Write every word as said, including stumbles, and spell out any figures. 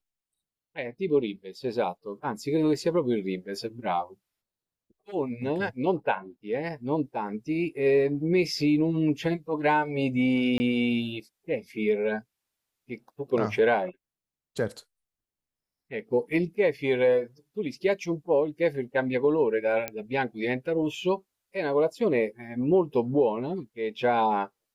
Eh, tipo Ribes, esatto. Anzi, credo che sia proprio il Ribes, bravo. Con Ok. non tanti, eh, non tanti, eh, messi in un cento grammi di kefir, che tu Ah, conoscerai. certo. Ecco, e il kefir, eh, tu li schiacci un po', il kefir cambia colore, da, da bianco diventa rosso, è una colazione eh, molto buona, che ha